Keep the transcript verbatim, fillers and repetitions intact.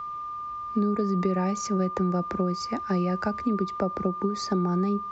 Ну разбирайся в этом вопросе, а я как-нибудь попробую сама найти.